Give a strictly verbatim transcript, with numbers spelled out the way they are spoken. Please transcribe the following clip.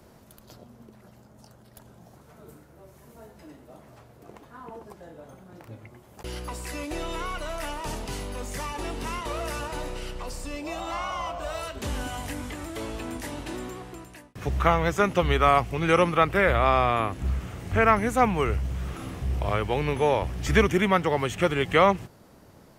I'll sing it louder, 'cause I'm in power. I'll sing it louder now. 북항 회센터입니다. 오늘 여러분들한테 아, 회랑 해산물 아, 먹는 거 지대로 대리만족 한번 시켜드릴 겸